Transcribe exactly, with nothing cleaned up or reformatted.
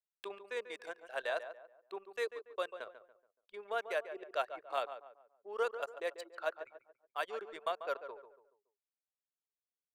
तुमचे निधन झाल्यास तुमचे उत्पन्न किंवा त्यातील काही भाग पूरक असल्याची खात्री आयुर्विमा करतो.